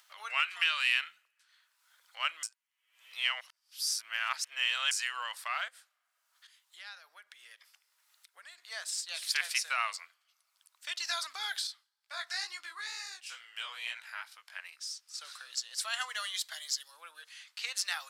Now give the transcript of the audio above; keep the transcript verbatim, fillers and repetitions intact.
One million. One, you know, zero five? Yeah, that would be it. Wouldn't it? Yes. Yeah, fifty thousand. Fifty thousand bucks. Back then, you'd be rich. A million half of pennies. So crazy. It's funny how we don't use pennies anymore. What a weird. Kids now